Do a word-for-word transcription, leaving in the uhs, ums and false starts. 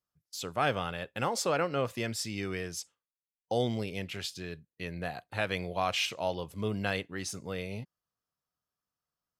survive on it. And also, I don't know if the M C U is only interested in that, having watched all of Moon Knight recently.